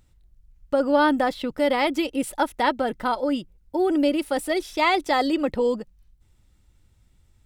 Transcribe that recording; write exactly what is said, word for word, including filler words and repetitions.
भगवान दा शुकर ऐ जे इस हफ्तै बरखा होई। हून मेरी फसल शैल चाल्ली मठोग।